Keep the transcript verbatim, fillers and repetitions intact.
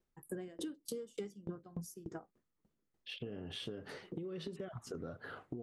之类的，就其实学挺多东西的。是是，因为是这样子的，我